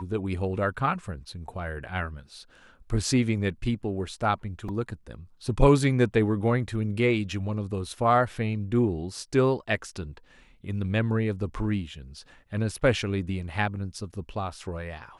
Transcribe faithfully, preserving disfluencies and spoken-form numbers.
that we hold our conference?" inquired Aramis, perceiving that people were stopping to look at them, supposing that they were going to engage in one of those far-famed duels still extant in the memory of the Parisians, and especially the inhabitants of the Place Royale.